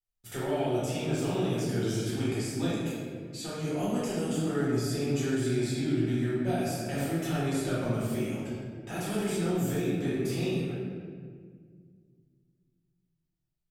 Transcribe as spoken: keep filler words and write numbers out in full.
After all, a team is only as good as its weakest link. So you owe it to those wearing the same jersey as you to do your best every time you step on the field. That's why there's no vague big team.